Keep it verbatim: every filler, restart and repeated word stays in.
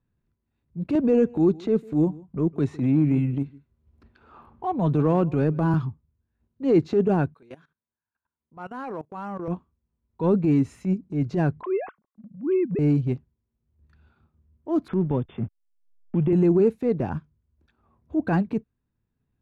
nke mere ka o chefuo na o kwesịrị iri nri. Ọ nọdụrụ ọdụ ebe ahụ na-echedo akụ ya ma na-arọkwa nrọ ka ọ ga-esi eji akụ ya mee ihe. Otu ụbọchị, udele wee fedaa hụ ka nkịta